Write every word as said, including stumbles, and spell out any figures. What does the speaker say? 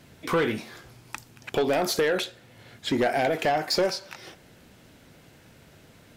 Pretty. Pull downstairs, so you got attic access.